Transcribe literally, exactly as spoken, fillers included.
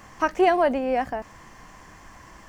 พักเที่ยงพอดีอะค่ะ